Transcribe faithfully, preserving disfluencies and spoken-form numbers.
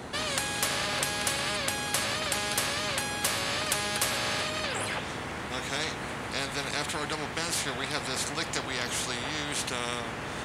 Okay, and then after our double bends here, we have this lick that we actually used uh,